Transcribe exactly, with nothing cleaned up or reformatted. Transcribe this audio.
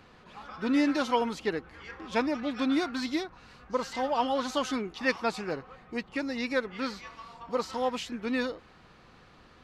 дүниені де сұрауымыз керек. Және бұл дүние бізге бір сауап амал жасау үшін керек нәрселер. Өйткені егер біз бір сауап үшін дүние